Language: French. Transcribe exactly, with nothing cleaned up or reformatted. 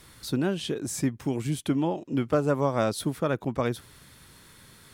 personnage, c'est pour justement ne pas avoir à souffrir la comparaison.